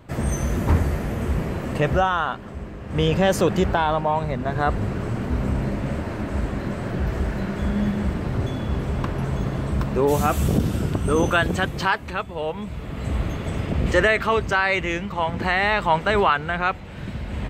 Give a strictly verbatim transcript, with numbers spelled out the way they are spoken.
เคปล่ามีแค่สุดที่ตาเรามองเห็นนะครับดูครับดูกันชัดๆครับผมจะได้เข้าใจถึงของแท้ของไต้หวันนะครับ